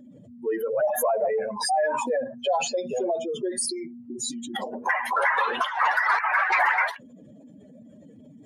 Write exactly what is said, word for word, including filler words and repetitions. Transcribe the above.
leave at like five a.m. I understand. Josh, thank you so much. It was great to see you. We'll see you too.